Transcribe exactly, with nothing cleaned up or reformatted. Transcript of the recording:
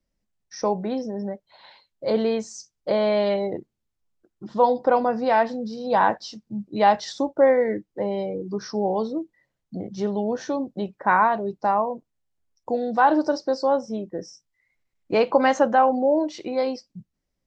show business, né? Eles é, vão para uma viagem de iate, iate super é, luxuoso, de luxo e caro e tal, com várias outras pessoas ricas. E aí começa a dar um monte, e aí